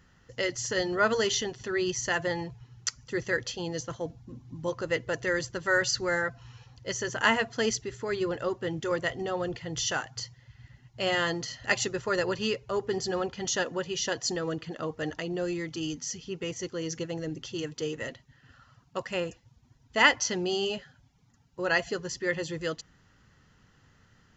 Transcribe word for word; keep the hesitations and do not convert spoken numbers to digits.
it's in Revelation three, seven through thirteen is the whole book of it, but there's the verse where it says, I have placed before you an open door that no one can shut. And actually before that, what he opens, no one can shut. What he shuts, no one can open. I know your deeds. He basically is giving them the key of David. Okay, that to me, what I feel the Spirit has revealed